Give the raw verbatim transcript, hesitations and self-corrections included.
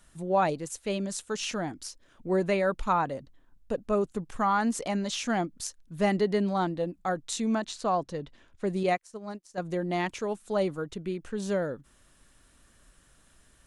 White is famous for shrimps, where they are potted, but both the prawns and the shrimps vended in London are too much salted for the excellence of their natural flavor to be preserved.